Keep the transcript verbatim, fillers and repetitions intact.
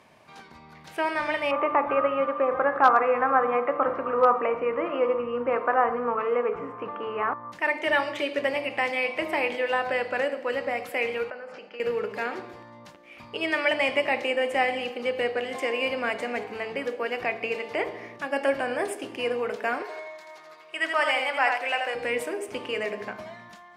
So നമ്മൾ നേരത്തെ cut ചെയ്ത ഈ ഒരു പേപ്പർ കവർ ചെയ്യണം. അതിനായിട്ട് കുറച്ച് ഗ്ലൂ അപ്ലൈ ചെയ്ത് ഈ ഒരു ഗ്രീൻ പേപ്പർ അതിന് മുകളിൽ വെച്ച് സ്റ്റിക്ക് ചെയ്യാം. കറക്റ്റ് റൗണ്ട് ഷേപ്പിൽ തന്നെ കിട്ടാനായിട്ട് സൈഡിലുള്ള ആ പേപ്പർ ഇതുപോലെ ബാക്ക് സൈഡിലോട്ടൊന്ന് സ്റ്റിക്ക് ചെയ്ത് കൊടുക്കാം. ഇനി നമ്മൾ നേരത്തെ കട്ട് ചെയ്ത് വെച്ച ആ ലീഫിൻ്റെ പേപ്പറിൽ ചെറിയൊരു മാറ്റം പറ്റുന്നുണ്ട്. ഇതുപോലെ കട്ട് ചെയ്തിട്ട് അകത്തോട്ടൊന്ന് സ്റ്റിക്ക് ചെയ്ത് കൊടുക്കാം. ഇതുപോലെ തന്നെ ബാക്കിയുള്ള പേപ്പേഴ്സും സ്റ്റിക്ക് ചെയ്തെടുക്കാം.